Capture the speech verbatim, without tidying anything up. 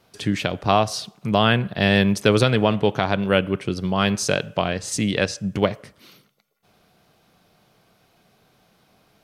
Too Shall Pass line. And there was only one book I hadn't read, which was Mindset by C S Dweck.